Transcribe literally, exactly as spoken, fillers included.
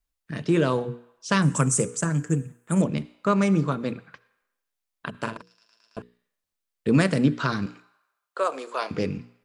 ที่เราสร้างคอนเซปต์สร้างขึ้นทั้งหมดเนี่ยก็ไม่มีความเป็นอัตตาหรือแม้แต่นิพพานก็มีความเป็น